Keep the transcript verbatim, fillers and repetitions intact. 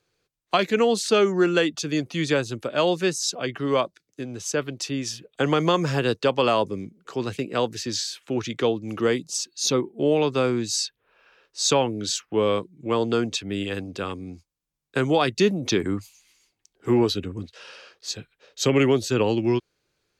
I can also relate to the enthusiasm for Elvis. I grew up in the seventies, and my mum had a double album called, I think, Elvis's forty Golden Greats. So all of those songs were well known to me. And um, and what I didn't do, who was it who once said, somebody once said, all the world